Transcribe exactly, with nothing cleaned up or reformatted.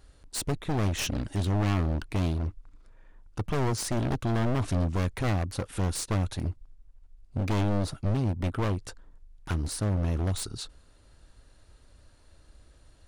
Speculation is a round game. The players see little or nothing of their cards at first starting. Gains may be great, and so may losses.